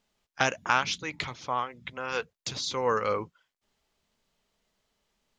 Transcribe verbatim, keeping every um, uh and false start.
Add Ashley Kafagna Tesoro